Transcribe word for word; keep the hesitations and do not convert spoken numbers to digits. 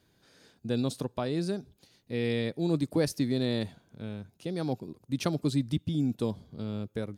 del nostro paese. E uno di questi viene, eh, chiamiamo, diciamo così, dipinto eh, per